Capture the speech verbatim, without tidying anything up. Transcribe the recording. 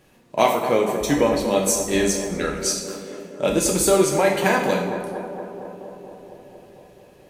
Offer code for two bonus months is NERDS. Uh, this episode is Mike Kaplan.